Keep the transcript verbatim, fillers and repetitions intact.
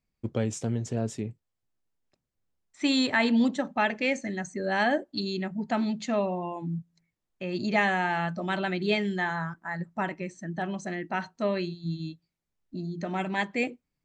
tu país también sea así. Sí, hay muchos parques en la ciudad y nos gusta mucho eh, ir a tomar la merienda a los parques, sentarnos en el pasto y, y tomar mate.